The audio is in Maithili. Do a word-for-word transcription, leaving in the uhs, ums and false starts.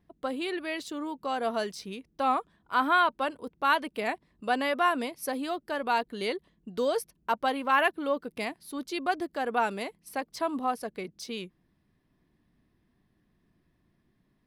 पहिल बेर शुरू कऽ रहल छी तँ अहाँ अपन उत्पादकेँ बनयबामे सहयोग करबाक लेल दोस्त आ परिवारक लोककेँ सूचीबद्ध करबामे सक्षम भऽ सकैत छी।